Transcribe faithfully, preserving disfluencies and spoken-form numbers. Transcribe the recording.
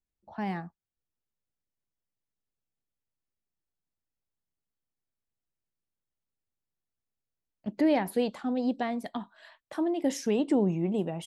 快呀！对呀，所以他们一般像哦，他们那个水煮鱼里边